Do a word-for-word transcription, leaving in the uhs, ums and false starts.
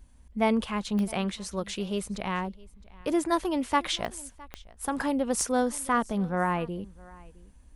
Then, catching his anxious look, she hastened to add, "It is nothing infectious. Some kind of a slow sapping variety."